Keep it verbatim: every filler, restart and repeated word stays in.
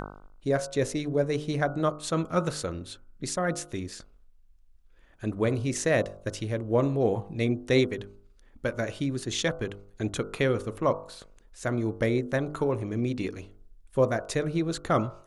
He asked Jesse whether he had not some other sons besides these. And when he said that he had one more named David, but that he was a shepherd and took care of the flocks, Samuel bade them call him immediately, for that till he was come